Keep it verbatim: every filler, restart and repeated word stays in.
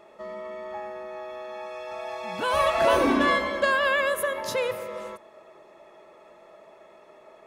The commanders in chief